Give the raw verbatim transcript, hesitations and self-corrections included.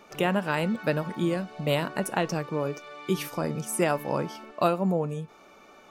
Gerne rein, wenn auch ihr mehr als Alltag wollt. Ich freue mich sehr auf euch. Eure Moni.